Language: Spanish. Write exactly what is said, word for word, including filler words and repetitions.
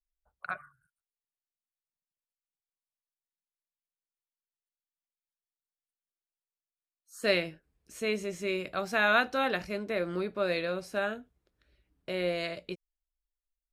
Sí, sí, sí, sí. O sea, va toda la gente muy poderosa. eh,